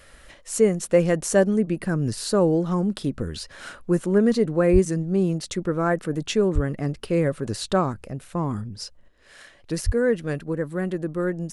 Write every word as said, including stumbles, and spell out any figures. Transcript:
since they had suddenly become the sole homekeepers, with limited ways and means to provide for the children and care for the stock and farms. Discouragement would have rendered the burdens